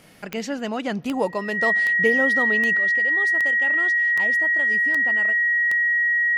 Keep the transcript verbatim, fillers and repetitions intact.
Marqueses de Moy, antiguo convento de los dominicos. Queremos acercarnos a esta tradición tan arraigada